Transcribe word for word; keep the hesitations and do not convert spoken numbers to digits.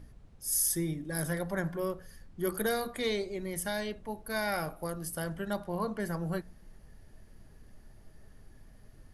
Sí, la saga, por ejemplo, yo creo que en esa época, cuando estaba en pleno apogeo, empezamos